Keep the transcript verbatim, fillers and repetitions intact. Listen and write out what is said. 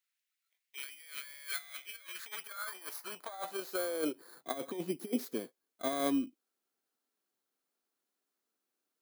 Yeah, man. Um, you know, before we get out of here, Street Profits and uh, Kofi Kingston. Um,